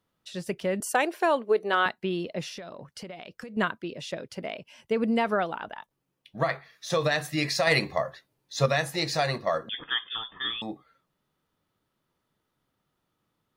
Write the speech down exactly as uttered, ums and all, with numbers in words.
As a kid, Seinfeld would not be a show today, could not be a show today. They would never allow that. Right. So that's the exciting part. So that's the exciting part.